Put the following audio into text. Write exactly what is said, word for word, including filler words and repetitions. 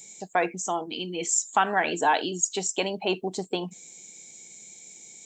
to focus on in this fundraiser is just getting people to think